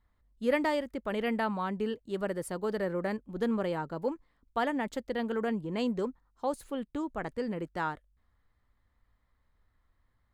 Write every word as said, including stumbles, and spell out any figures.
இரண்டாயிரத்து பன்னிரண்டாம் ஆண்டில் இவரது சகோதரருடன் முதன்முறையாகவும், பல நட்சத்திரங்களுடன் இணைந்தும் ஹவுஸ்ஃபுல் டூ படத்தில் நடித்தார்.